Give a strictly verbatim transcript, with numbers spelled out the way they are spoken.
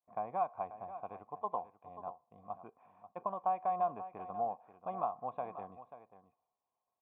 会が開催されることとなっています。でこの大会なんですけれども、今申し上げたように